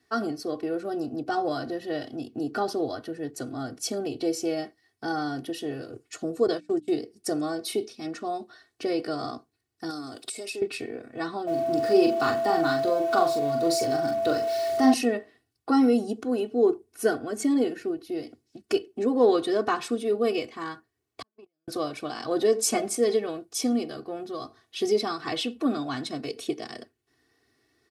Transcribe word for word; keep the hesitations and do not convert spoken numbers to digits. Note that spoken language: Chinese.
帮你做，比如说你你帮我就是你你告诉我就是怎么清理这些呃就是重复的数据，怎么去填充这个呃缺失值，然后你你可以把代码都告诉我，都写得很对，但是关于一步一步怎么清理数据，给如果我觉得把数据喂给他，他必能做得出来。我觉得前期的这种清理的工作，实际上还是不能完全被替代的。